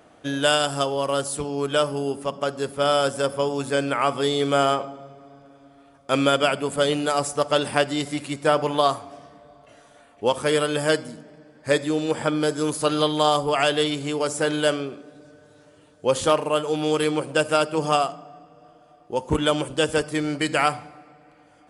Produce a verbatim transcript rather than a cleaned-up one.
الله ورسوله فقد فاز فوزا عظيما. أما بعد، فإن أصدق الحديث كتاب الله، وخير الهدي هدي محمد صلى الله عليه وسلم، وشر الأمور محدثاتها، وكل محدثة بدعة،